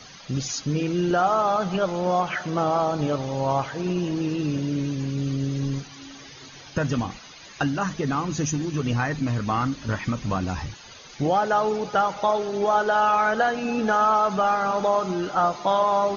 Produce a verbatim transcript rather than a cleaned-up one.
بسم الله الرحمن الرحیم۔ ترجمہ، اللہ کے نام سے شروع جو نہایت مہربان رحمت والا ہے۔ وَلَوْ تَقَوَّلَ عَلَيْنَا بَعْضَ الْأَقَاوِيلِ